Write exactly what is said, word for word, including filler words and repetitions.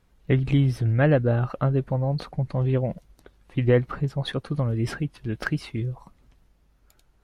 L'église malabar indépendante compte environ fidèles présents surtout dans le district de Thrissur.